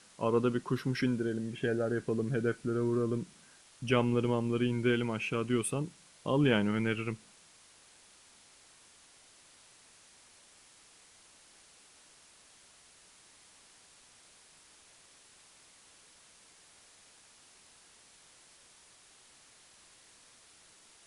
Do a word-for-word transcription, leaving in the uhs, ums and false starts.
Arada bir kuşmuş indirelim, bir şeyler yapalım, hedeflere vuralım, camları mamları indirelim aşağı diyorsan al yani öneririm.